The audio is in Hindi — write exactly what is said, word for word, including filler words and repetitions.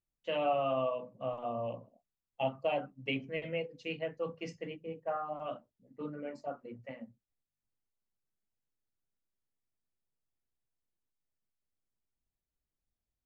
अच्छा, अ, आपका देखने में रुचि है तो किस तरीके का टूर्नामेंट्स आप देखते हैं?